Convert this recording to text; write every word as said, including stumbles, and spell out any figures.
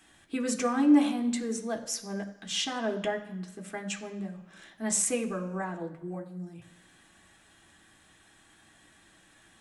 He was drawing the hand to his lips when a shadow darkened the French window, and a saber rattled warningly.